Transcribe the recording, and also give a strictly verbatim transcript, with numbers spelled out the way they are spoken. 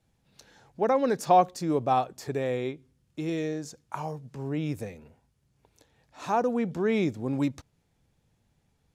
What I want to talk to you about today is our breathing. How do we breathe when we